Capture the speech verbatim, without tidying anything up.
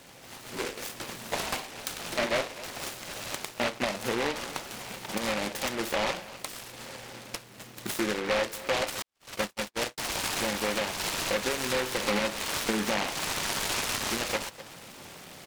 That's not here. And then I turn this off. You see the red spot? Then go down. But then you notice that the light goes out. You have to